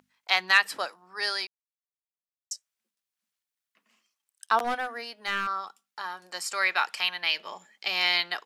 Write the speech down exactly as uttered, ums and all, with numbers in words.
And that's what really... I want to read now um, the story about Cain and Abel. And